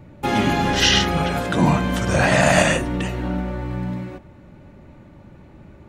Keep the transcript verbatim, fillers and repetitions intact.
You should have gone for the head.